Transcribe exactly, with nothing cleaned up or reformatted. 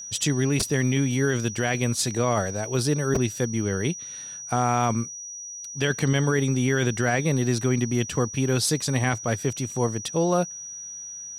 to release their new Year of the Dragon cigar. That was in early February. Um, they're commemorating the Year of the Dragon. It is going to be a Torpedo six point five by fifty-four Vitola.